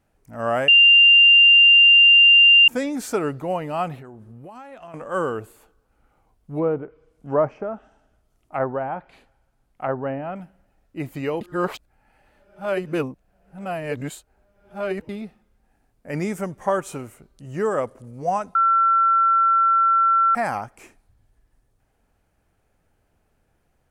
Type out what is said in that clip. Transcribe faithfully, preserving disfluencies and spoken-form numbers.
All right? Things that are going on here, why on earth would Russia, Iraq, Iran, Ethiopia, and even parts of Europe want to attack